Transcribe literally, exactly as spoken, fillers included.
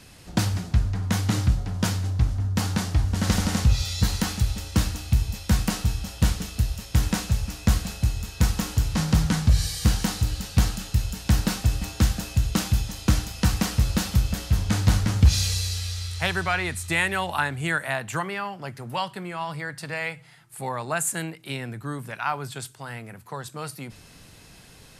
Hey everybody, it's Daniel. I'm here at Drumeo. I'd like to welcome you all here today for a lesson in the groove that I was just playing. And of course, most of you